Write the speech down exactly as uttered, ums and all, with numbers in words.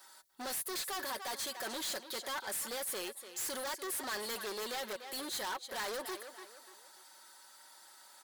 मस्तिष्काघाताची कमी शक्यता असल्याचे सुरुवातीस मानले गेलेल्या व्यक्तींच्या प्रायोगिक